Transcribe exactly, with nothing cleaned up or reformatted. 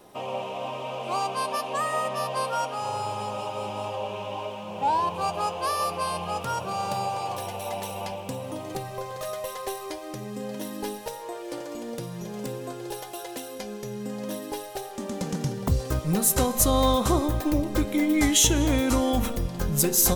Նստածահակ մոտ գիշերով ձեզ